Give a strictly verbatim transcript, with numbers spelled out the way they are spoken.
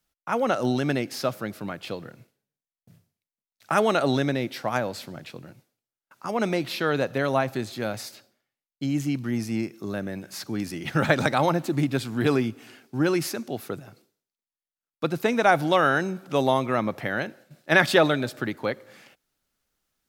I want to eliminate suffering for my children. I want to eliminate trials for my children. I want to make sure that their life is just easy breezy lemon squeezy, right? Like I want it to be just really, really simple for them. But the thing that I've learned the longer I'm a parent, and actually I learned this pretty quick,